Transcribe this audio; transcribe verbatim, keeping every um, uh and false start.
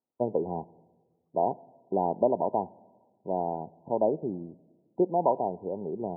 đang tự hào. Đó là đó là bảo tàng. Và sau đấy thì trước nói bảo tàng thì em nghĩ là